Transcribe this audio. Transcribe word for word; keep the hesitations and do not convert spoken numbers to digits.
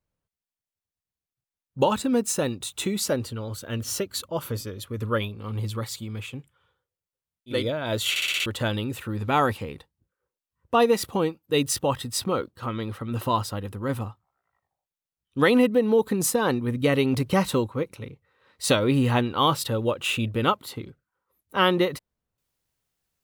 Bartham had sent two sentinels and six officers with Rain on his rescue mission. They as sh returning through the barricade. By this point, they'd spotted smoke coming from the far side of the river. Rain had been more concerned with getting to Kettle quickly, so he hadn't asked her what she'd been up to, and it